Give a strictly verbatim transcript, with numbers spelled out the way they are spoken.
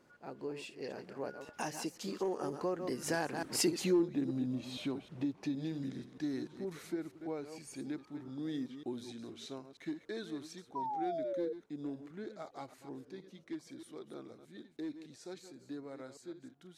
à gauche et à droite, à ceux qui ont encore des armes, ceux qui ont des munitions, des tenues militaires. Pour faire quoi si ce n'est pour nuire aux innocents? Que eux aussi comprennent qu'ils n'ont plus à affronter qui que ce soit dans la ville et qu'ils sachent se débarrasser de tout